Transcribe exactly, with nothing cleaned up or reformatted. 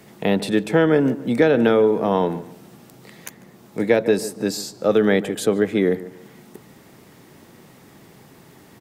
And to determine, you got to know, um, we got this, this other matrix over here.